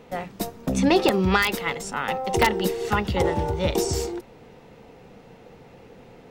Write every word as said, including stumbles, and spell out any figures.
There. To make it my kind of song, it's gotta be funkier than this.